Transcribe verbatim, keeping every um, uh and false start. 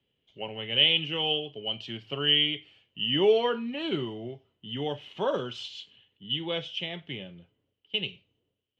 One-Winged Angel, the one two three. Your new, your first U S champion, Kenny.